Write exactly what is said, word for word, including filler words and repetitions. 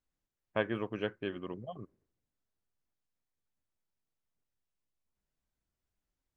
Herkes okuyacak diye bir durum var mı?